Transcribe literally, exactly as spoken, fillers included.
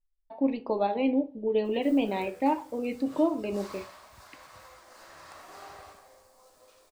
irakurriko bagenu, gure ulermena eta hobetuko genuke.